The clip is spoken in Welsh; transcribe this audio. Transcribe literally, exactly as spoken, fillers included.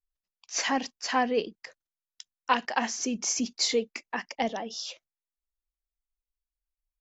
tartarig ac asid sitrig ac eraill.